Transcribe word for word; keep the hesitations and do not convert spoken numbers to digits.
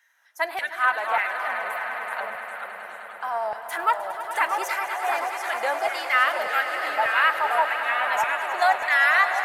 ฉันเห็นภาพแล้วแกเออฉันว่าจากที่ชายทะเลเหมือนเดิมก็ดีนะเหมือนตอนที่เหมือนแบบว่าเขาเข้าไปงานนะฉันเลิศนะ